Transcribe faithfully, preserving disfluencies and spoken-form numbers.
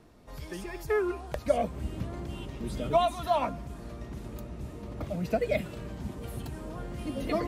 See you guys soon. Let's go. We start. Goggles on. Oh, we start again. Go.